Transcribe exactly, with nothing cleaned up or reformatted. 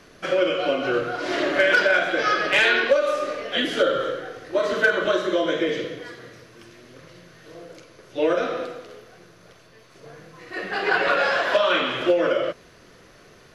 Toilet plunger. Fantastic. And what's, you sir, what's your favorite place to go on vacation? Florida? Fine, Florida.